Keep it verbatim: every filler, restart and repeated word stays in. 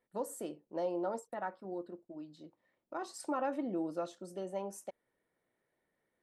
você, né? E não esperar que o outro cuide. Eu acho isso maravilhoso. Eu acho que os desenhos